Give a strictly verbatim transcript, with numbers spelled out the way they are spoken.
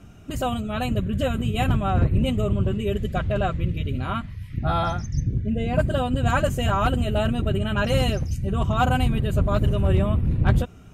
please அவனுக்கு மேலே இந்த பிரிட்ஜை வந்து ஏன் நம்ம இந்தியன் கவர்மெண்ட் வந்து எடுத்து கட்டலை அப்படின்னு கேட்டிங்கன்னா, இந்த இடத்துல வந்து வேலை செய்கிற ஆளுங்க எல்லாருமே பார்த்தீங்கன்னா நிறைய ஏதோ ஹாரரான இமேஜஸை பார்த்துருக்க மாதிரியும் ஆக்சுவலாக